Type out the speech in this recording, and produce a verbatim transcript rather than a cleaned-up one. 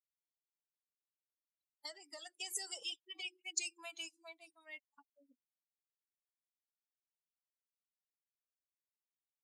अरे गलत कैसे हो गया? एक मिनट एक मिनट एक मिनट एक मिनट एक मिनट